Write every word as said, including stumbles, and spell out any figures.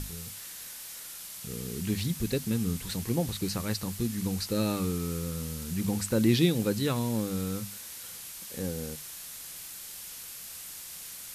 de, de vie, peut-être même tout simplement, parce que ça reste un peu du gangsta, euh, du gangsta léger, on va dire. Hein, euh, euh,